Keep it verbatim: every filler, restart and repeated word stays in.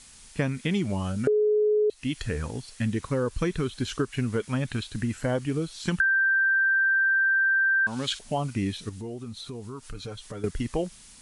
Can anyone details and declare Plato's description of Atlantis to be fabulous, simple, enormous quantities of gold and silver possessed by the people?